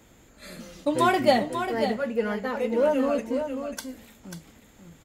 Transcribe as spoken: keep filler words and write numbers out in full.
ഉമ്മ കൊടുക്ക ഉമ്മ കൊടുക്ക പഠിക്കണം കേട്ടോ.